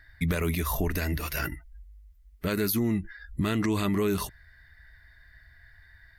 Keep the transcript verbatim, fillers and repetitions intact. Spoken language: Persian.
برای خوردن دادن. بعد از اون من رو همراه خ...